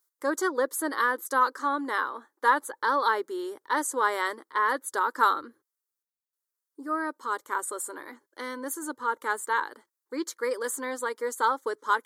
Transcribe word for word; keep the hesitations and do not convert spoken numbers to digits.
Go to libsyn ads dot com now. That's L I B S Y N ads dot com. You're a podcast listener, and this is a podcast ad. Reach great listeners like yourself with podcast